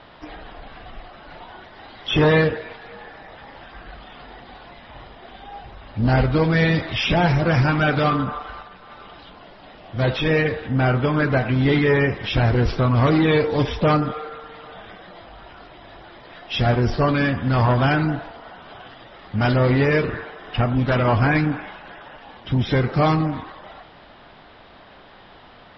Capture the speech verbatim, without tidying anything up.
چه مردم شهر همدان و چه مردم بقیه شهرستانهای استان، شهرستان نهاوند، ملایر، کبودرآهنگ، توسرکان،